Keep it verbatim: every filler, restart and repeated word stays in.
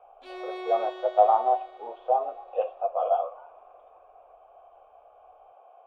expresiones catalanas usan esta palabra.